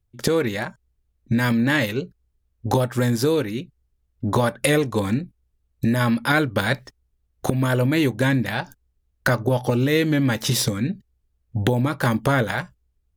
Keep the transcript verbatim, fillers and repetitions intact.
Victoria, Nam Nile, Got Rwenzori, Got Elgon, Nam Albert, kumalo me Uganda, ka gwoko lee me Murchison, boma Kampala,